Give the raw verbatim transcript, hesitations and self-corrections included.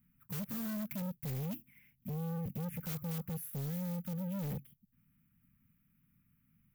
controlando o que ele tem e, e ficar com uma pessoa todo dia.